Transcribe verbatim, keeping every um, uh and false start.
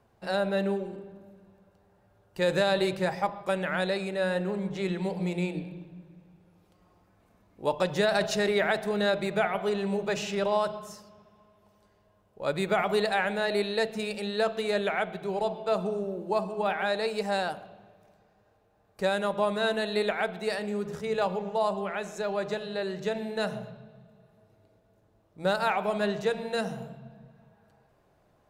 آمنوا كذلك حقا علينا ننجي المؤمنين. وقد جاءت شريعتنا ببعض المبشرات وببعض الأعمال التي إن لقي العبد ربه وهو عليها كان ضمانا للعبد أن يدخله الله عز وجل الجنة. ما أعظم الجنة